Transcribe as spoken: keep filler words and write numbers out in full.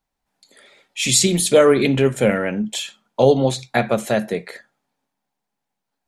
She seems very indifferent, almost apathetic.